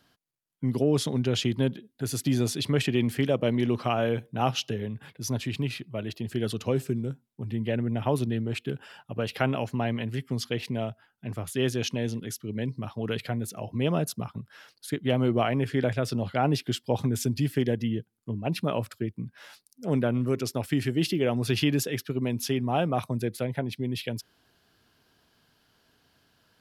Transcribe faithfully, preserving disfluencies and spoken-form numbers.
einen großen Unterschied. Ne? Das ist dieses, ich möchte den Fehler bei mir lokal nachstellen. Das ist natürlich nicht, weil ich den Fehler so toll finde und den gerne mit nach Hause nehmen möchte, aber ich kann auf meinem Entwicklungsrechner einfach sehr, sehr schnell so ein Experiment machen oder ich kann das auch mehrmals machen. Wir haben ja über eine Fehlerklasse noch gar nicht gesprochen. Das sind die Fehler, die nur manchmal auftreten. Und dann wird es noch viel, viel wichtiger. Da muss ich jedes Experiment zehnmal machen und selbst dann kann ich mir nicht ganz